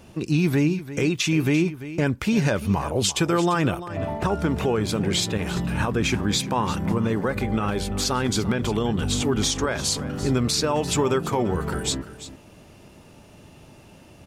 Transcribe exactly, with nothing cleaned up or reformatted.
E V, H E V, and P H E V models to their lineup. Help employees understand how they should respond when they recognize signs of mental illness or distress in themselves or their coworkers.